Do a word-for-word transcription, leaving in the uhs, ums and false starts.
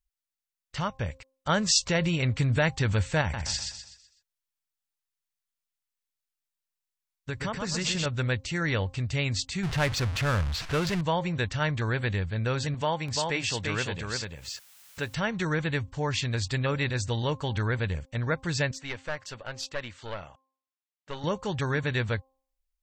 Topic: Unsteady and convective effects. The composition of the material contains two types of terms, those involving the time derivative and those involving spatial derivatives. The time derivative portion is denoted as the local derivative, and represents the effects of unsteady flow. The local derivative